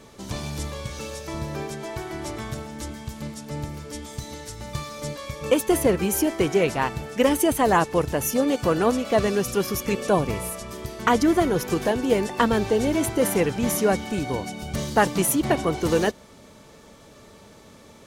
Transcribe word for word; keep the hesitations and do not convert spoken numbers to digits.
Este servicio te llega gracias a la aportación económica de nuestros suscriptores. Ayúdanos tú también a mantener este servicio activo. Participa con tu donativo.